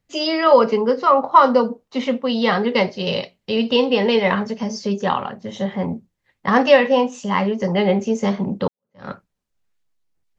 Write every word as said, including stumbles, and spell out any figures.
肌肉整个状况都就是不一样，就感觉有一点点累了，然后就开始睡觉了，就是很，然后第二天起来就整个人精神很多。这样